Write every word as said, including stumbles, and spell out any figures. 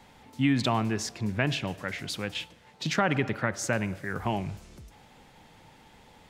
used on this conventional pressure switch to try to get the correct setting for your home.